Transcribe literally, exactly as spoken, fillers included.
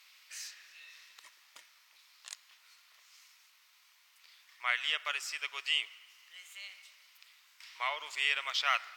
Marli Aparecida Godinho. Presente. Mauro Vieira Machado.